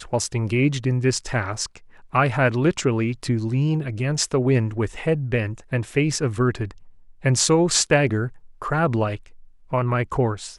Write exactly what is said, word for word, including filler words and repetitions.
Whilst engaged in this task, I had literally to lean against the wind with head bent and face averted, and so stagger, crab-like, on my course.